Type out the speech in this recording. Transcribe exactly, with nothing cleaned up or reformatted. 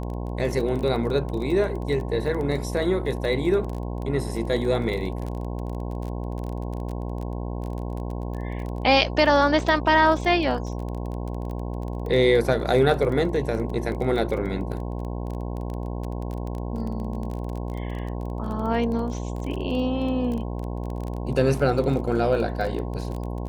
el segundo el amor de tu vida y el tercero un extraño que está herido y necesita ayuda médica. Eh, pero ¿dónde están parados ellos? Eh, o sea, hay una tormenta y están, están como en la tormenta. Ay, no sé. Y están esperando como que a un lado de la calle, pues